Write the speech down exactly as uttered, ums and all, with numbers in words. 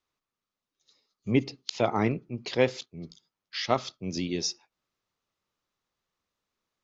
Mit vereinten Kräften schafften sie es.